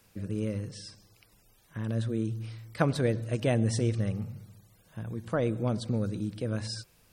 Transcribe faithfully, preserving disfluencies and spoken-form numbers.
over the years. And as we come to it again this evening, uh, we pray once more that you'd give us